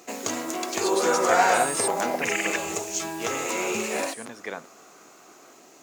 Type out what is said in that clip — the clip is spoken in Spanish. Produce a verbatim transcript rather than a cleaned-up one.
que sus extremidades son altas y fuertes, y tienen articulaciones grandes.